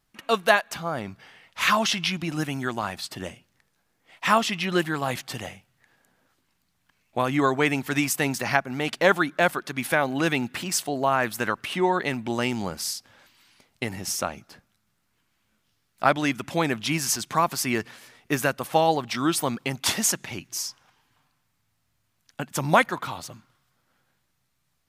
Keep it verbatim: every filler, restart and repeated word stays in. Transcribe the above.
of that time, how should you be living your lives today? How should you live your life today? While you are waiting for these things to happen, make every effort to be found living peaceful lives that are pure and blameless in his sight. I believe the point of Jesus' prophecy is that the fall of Jerusalem anticipates. It's a microcosm